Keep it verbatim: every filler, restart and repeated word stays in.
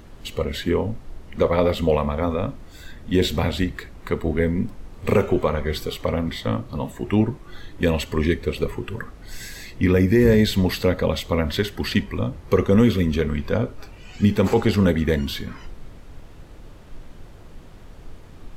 expressió, de vegades molt amagada, i és bàsic que puguem recuperar aquesta esperança en el futur i en els projectes de futur. I la idea és mostrar que l'esperança és possible, però que no és la ingenuïtat, ni tampoc és una evidència.